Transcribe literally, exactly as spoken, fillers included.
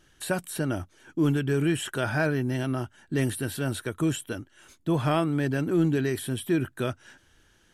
satserna under de ryska härjningarna längs den svenska kusten, då han med en underlägsen styrka